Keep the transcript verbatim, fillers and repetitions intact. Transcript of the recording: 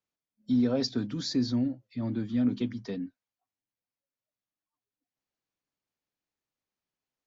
Il y reste douze saisons et en devient le capitaine.